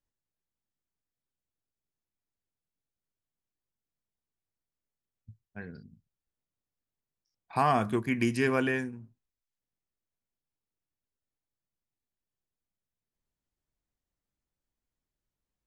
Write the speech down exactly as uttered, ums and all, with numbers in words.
हाँ, क्योंकि डीजे वाले।